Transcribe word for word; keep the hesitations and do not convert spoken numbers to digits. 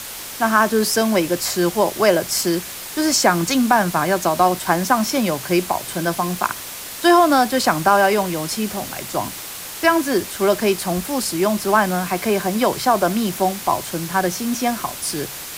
那他就是身为一个吃货，为了吃，就是想尽办法要找到船上现有可以保存的方法。最后呢，就想到要用油漆桶来装，这样子除了可以重复使用之外呢，还可以很有效的密封保存它的新鲜好吃。